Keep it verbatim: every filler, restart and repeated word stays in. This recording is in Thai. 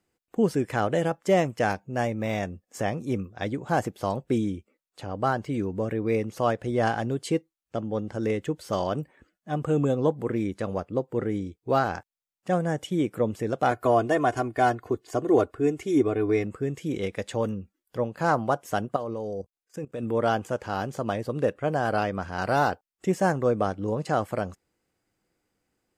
ผู้สื่อข่าวได้รับแจ้งจากนายแมนแสงอิ่มอายุห้าสิบสองปีชาวบ้านที่อยู่บริเวณซอยพญาอนุชิตตำบลทะเลชุบศรอำเภอเมืองลพบุรีจังหวัดลพบุรีว่าเจ้าหน้าที่กรมศิลปากรได้มาทำการขุดสำรวจพื้นที่บริเวณพื้นที่เอกชนตรงข้ามวัดสันเปาโลซึ่งเป็นโบราณสถานสมัยสมเด็จพระนารายมหาราชที่สร้างโดยบาทหลวงชาวฝรั่ง